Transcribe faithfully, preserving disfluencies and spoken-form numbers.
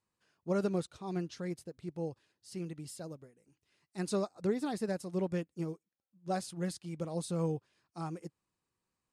What are the most common traits that people seem to be celebrating? And so the reason I say that's a little bit, you know, less risky, but also um, it